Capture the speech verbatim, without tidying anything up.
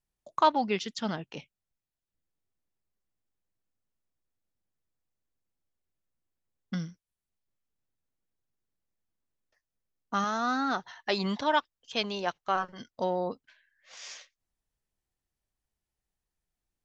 꼭 가보길 추천할게. 응. 아, 아, 인터라켄이 약간, 어,